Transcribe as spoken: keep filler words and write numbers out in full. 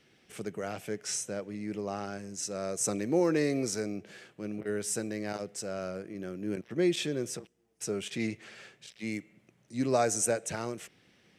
for the graphics that we utilize uh, Sunday mornings and when we're sending out uh, you know, new information and so so she she utilizes that talent